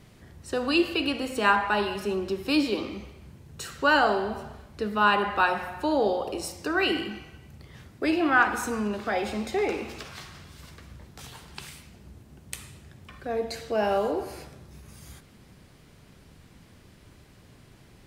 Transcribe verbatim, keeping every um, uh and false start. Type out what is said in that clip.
So we figured this out by using division. twelve divided by four is three. We can write this in an equation too. Go twelve